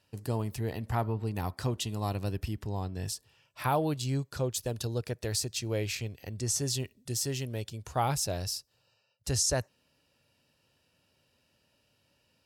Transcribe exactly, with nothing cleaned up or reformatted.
of going through it and probably now coaching a lot of other people on this, how would you coach them to look at their situation and decision decision-making process to set